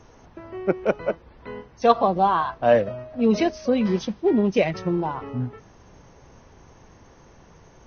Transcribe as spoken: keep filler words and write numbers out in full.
小伙子啊，哎，有些词语是不能简称的。嗯。